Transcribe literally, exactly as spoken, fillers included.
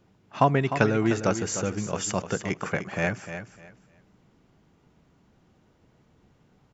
How many How calories many does a serving of salted egg crab have?